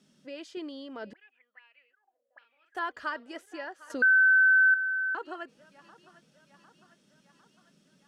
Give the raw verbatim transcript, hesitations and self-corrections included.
वेशिनी मधुरभण्डारे खाद्यस्य सु अभवत्।